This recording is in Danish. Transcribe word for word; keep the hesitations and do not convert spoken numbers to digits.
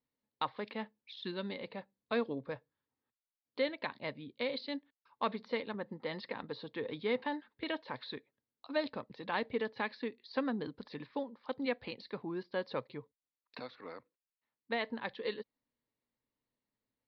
Afrika, Sydamerika og Europa. Denne gang er vi i Asien, og vi taler med den danske ambassadør i Japan, Peter Taksøe. Og velkommen til dig, Peter Taksøe, som er med på telefon fra den japanske hovedstad Tokyo. Tak skal du have. Hvad er den aktuelle